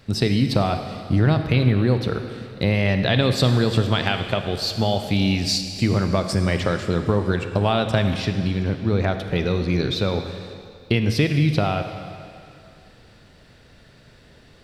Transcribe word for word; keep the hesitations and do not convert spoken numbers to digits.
the state of Utah, you're not paying your realtor. And I know some realtors might have a couple small fees, a few hundred bucks they might charge for their brokerage. A lot of the time you shouldn't even really have to pay those either. So in the state of Utah,